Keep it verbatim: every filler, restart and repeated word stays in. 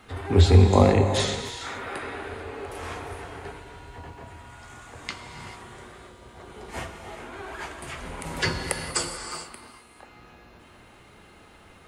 missing light.